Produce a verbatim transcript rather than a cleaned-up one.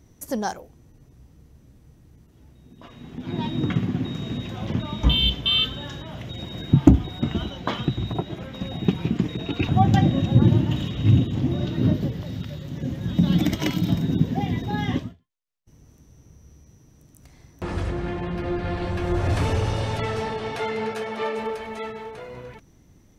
చేస్తున్నారు.